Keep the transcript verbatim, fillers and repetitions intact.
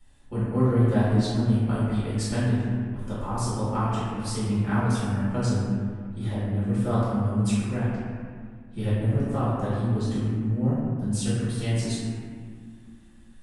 when ordering that his money might be expended with the possible object of saving Alice from her cousin, he had never felt a moment's regret. He had never thought that he was doing more than circumstances